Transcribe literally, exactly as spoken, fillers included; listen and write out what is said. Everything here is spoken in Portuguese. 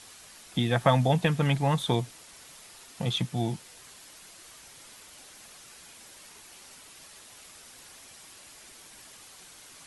E já faz um bom tempo também que lançou. Mas, tipo,